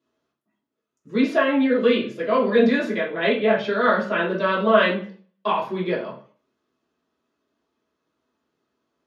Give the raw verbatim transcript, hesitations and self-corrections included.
Re-signing your lease. Like, oh, we're going to do this again, right? Yeah, sure are. Sign the dotted line. Off we go.